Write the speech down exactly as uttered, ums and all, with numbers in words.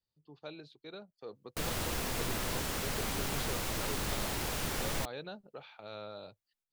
وفلِّس وكده، فباضطر معيّنة راح